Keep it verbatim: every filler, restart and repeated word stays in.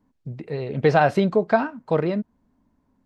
eh, empezaba a cinco K corriendo